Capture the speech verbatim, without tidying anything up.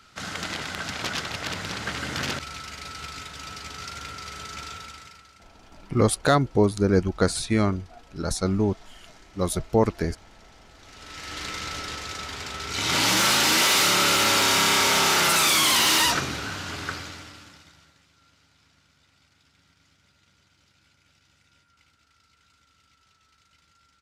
Los campos de la educación, la salud, los deportes.